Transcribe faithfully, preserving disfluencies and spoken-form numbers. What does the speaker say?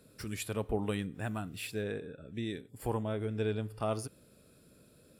şunu işte raporlayın, hemen işte bir foruma gönderelim tarzı